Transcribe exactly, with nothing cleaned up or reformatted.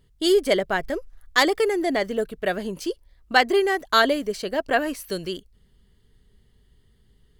ఈ జలపాతం అలకనంద నదిలోకి ప్రవహించి బద్రీనాథ్ ఆలయ దిశగా ప్రవహిస్తుంది.